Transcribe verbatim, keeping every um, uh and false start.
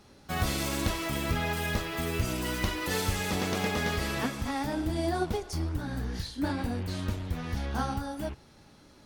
I've had a little bit too much, much. All of the